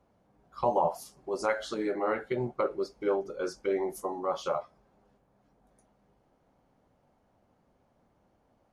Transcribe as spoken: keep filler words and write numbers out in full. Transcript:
Koloff was actually American but was billed as being from Russia.